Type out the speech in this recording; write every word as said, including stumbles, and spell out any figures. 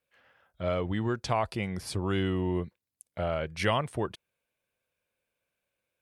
Uh, we were talking through uh, John fourteen.